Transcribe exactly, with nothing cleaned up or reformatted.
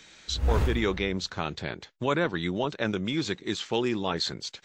or video games content, whatever you want, and the music is fully licensed.